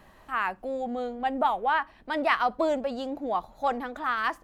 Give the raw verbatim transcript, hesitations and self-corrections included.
ค่ะกูมึงมันบอกว่ามันอยากเอาปืนไปยิงหัวคนทั้งคลาส